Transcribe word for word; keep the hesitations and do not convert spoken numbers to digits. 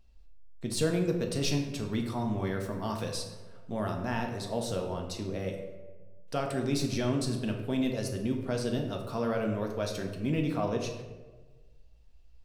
Concerning the petition to recall Moyer from office, more on that is also on two A. Doctor Lisa Jones has been appointed as the new president of Colorado Northwestern Community College.